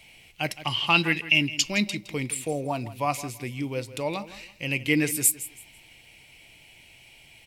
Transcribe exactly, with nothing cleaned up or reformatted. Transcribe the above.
at one hundred twenty point four one versus the U S dollar, and against this